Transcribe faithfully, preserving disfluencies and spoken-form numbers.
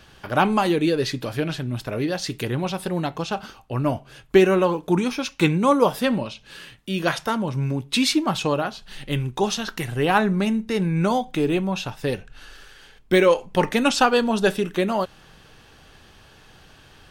la gran mayoría de situaciones en nuestra vida si queremos hacer una cosa o no. Pero lo curioso es que no lo hacemos y gastamos muchísimas horas en cosas que realmente no queremos hacer. Pero, ¿por qué no sabemos decir que no?